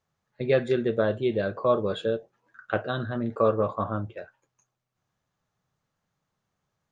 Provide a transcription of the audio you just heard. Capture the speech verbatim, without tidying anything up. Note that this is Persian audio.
اگر جلد بعدی در کار باشد، قطعا همین کار را خواهم کرد.